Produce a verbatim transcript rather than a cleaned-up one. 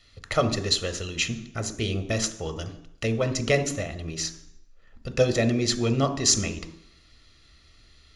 come to this resolution as being best for them, they went against their enemies, but those enemies were not dismayed.